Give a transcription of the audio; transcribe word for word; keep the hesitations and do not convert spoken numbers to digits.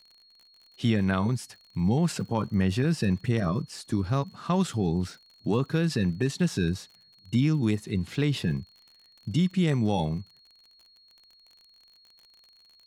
He announced more support measures and payouts to help households, workers and businesses deal with inflation. D P M Wong